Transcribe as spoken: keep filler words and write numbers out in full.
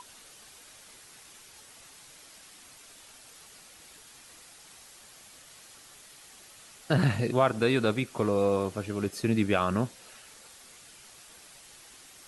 Eh, guarda, io da piccolo facevo lezioni di piano